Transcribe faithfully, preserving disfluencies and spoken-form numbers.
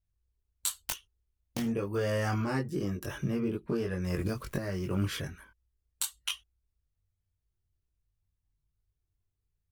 Endogoya ya magenta nebirikwera neruga kutayaayira omushana.